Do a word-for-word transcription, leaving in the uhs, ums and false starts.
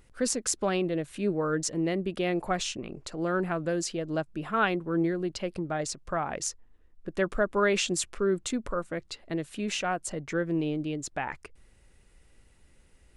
Chris explained in a few words and then began questioning to learn how those he had left behind were nearly taken by surprise. But their preparations proved too perfect, and a few shots had driven the Indians back.